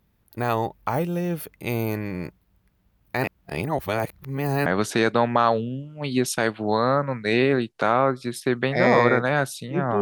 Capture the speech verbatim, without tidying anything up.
Não, I live in an, you know, like, man, Aí você ia domar um, ia sair voando nele e tal, ia ser bem da hora, é né? Assim, tipo ó.